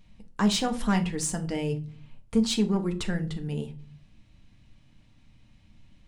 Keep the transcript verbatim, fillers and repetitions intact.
I shall find her some day. Then she will return to me.